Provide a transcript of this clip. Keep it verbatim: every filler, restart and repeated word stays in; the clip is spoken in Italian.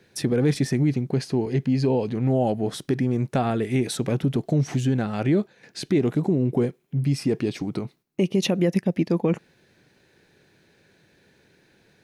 Grazie per averci seguito in questo episodio nuovo, sperimentale e soprattutto confusionario. Spero che comunque vi sia piaciuto. E che ci abbiate capito qualcosa.